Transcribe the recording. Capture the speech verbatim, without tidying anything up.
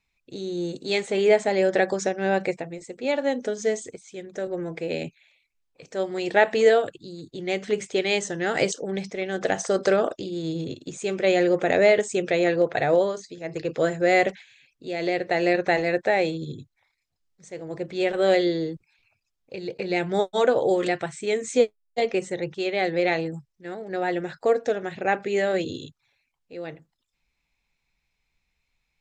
y, y enseguida sale otra cosa nueva que también se pierde, entonces eh, siento como que es todo muy rápido y, y Netflix tiene eso, ¿no? Es un estreno tras otro y, y siempre hay algo para ver, siempre hay algo para vos, fíjate que podés ver y alerta, alerta, alerta y no sé, como que pierdo el, el, el amor o la paciencia que se requiere al ver algo, ¿no? Uno va a lo más corto, lo más rápido y, y bueno.